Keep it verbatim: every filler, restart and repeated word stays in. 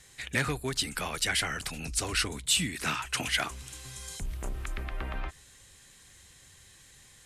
联合国警告加沙儿童遭受巨大创伤。